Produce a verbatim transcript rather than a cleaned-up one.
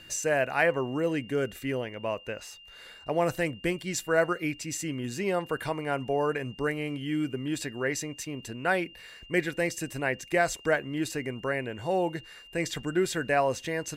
said, I have a really good feeling about this. I want to thank Binky's Forever A T C Museum for coming on board and bringing you the Music Racing team tonight. Major thanks to tonight's guests, Brett Music and Brandon Hogue. Thanks to producer Dallas Jansen